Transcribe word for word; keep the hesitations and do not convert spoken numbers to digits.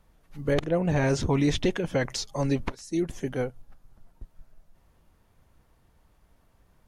Background has holistic effects on the perceived figure.